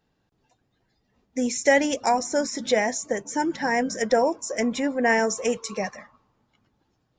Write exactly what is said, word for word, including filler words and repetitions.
The study also suggests that sometimes adults and juveniles ate together.